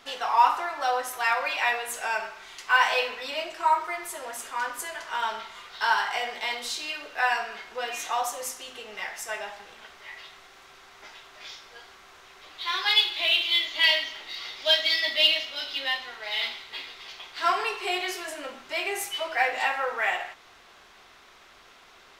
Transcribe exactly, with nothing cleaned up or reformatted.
The author, Lois Lowry. I was um, at a reading conference in Wisconsin, um, uh, and, and she um, was also speaking there, so I got to meet her there. How many pages has was in the biggest book you ever read? How many pages was in the biggest book I've ever read?